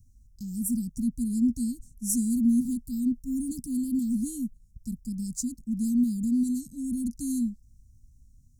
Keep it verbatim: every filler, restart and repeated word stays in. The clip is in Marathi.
आज रात्रीपर्यंत जर मी हे काम पूर्ण केले नाही तर कदाचित उद्या मॅडम मला ओरडतील.